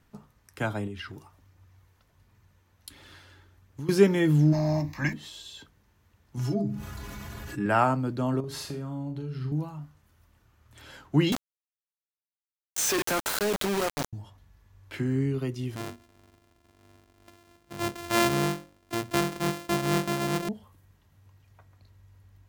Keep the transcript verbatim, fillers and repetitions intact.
car elle échoua. Vous aimez-vous plus, vous, l'âme dans l'océan de joie? Oui, c'est un très doux amour, pur et divin.